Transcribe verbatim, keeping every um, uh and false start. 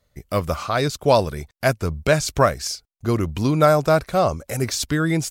of the highest quality at the best price. Go to Blue Nile dot com and experience